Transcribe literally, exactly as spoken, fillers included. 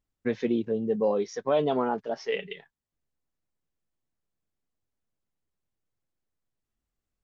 preferito in The Boys. Poi andiamo a un'altra serie.